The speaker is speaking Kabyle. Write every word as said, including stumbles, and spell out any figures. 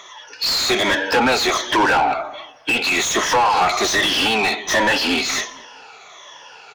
Selmet tamaziɣt tura i d-yessufeɣ ɣer tezrigin tanagit.